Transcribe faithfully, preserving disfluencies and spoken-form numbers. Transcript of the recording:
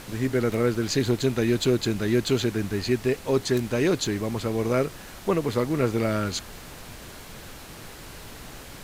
Participen a través del seis ochenta y ocho, ochenta y ocho, setenta y siete, ochenta y ocho y vamos a abordar, bueno, pues algunas de las